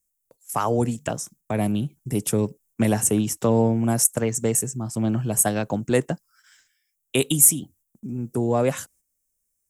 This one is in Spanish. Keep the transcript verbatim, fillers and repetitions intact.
favoritas para mí. De hecho, me las he visto unas tres veces más o menos la saga completa. E- y sí, mm, tú habías